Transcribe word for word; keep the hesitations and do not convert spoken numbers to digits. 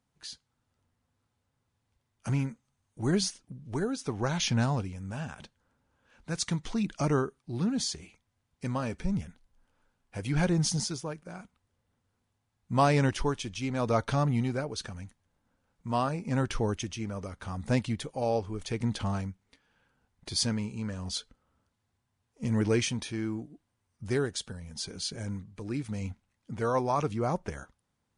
I mean, where's where is the rationality in that? That's complete, utter lunacy, in my opinion. Have you had instances like that? my inner torch at gmail dot com. You knew that was coming. my inner torch at gmail dot com. Thank you to all who have taken time to send me emails in relation to their experiences. And believe me, there are a lot of you out there